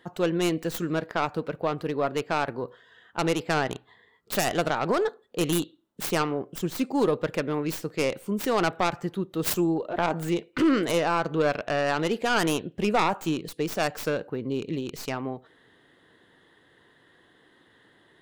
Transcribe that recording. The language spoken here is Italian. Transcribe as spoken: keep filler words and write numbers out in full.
attualmente sul mercato per quanto riguarda i cargo americani. C'è la Dragon e lì siamo sul sicuro perché abbiamo visto che funziona, parte tutto su razzi e hardware eh, americani, privati, SpaceX, quindi lì siamo